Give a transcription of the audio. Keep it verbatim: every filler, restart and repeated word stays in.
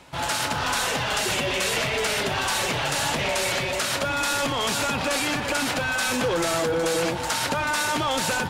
Vamos a seguir cantando la voz. Vamos a